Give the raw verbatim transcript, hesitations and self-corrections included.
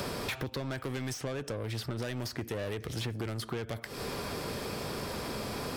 Potom jako vymysleli to, že jsme vzali moskytiéry, protože v Grónsku je pak